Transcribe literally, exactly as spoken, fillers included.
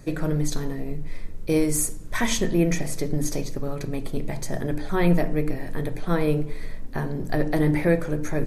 economist I know is passionately interested in the state of the world and making it better and applying that rigour and applying um, a, an empirical approach